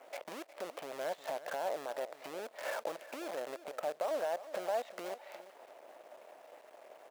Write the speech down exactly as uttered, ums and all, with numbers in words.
Lied zum Thema Chakra im Magazin und diese mit Nicole Baumgart zum Beispiel